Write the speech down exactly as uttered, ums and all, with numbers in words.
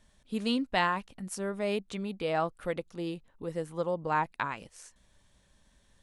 He leaned back and surveyed Jimmie Dale critically with his little black eyes.